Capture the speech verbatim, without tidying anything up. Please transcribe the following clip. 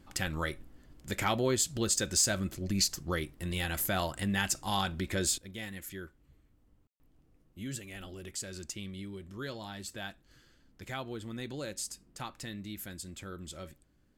ten rate. The Cowboys blitzed at the seventh least rate in the N F L, and that's odd because, again, if you're using analytics as a team, you would realize that the Cowboys, when they blitzed, top ten defense in terms of